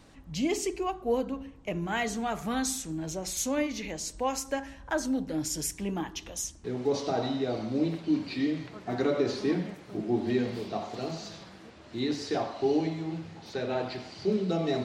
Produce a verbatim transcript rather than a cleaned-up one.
Disse que o acordo é mais um avanço nas ações de resposta às mudanças climáticas. Eu gostaria muito de agradecer o governo da França. Esse apoio será de fundamental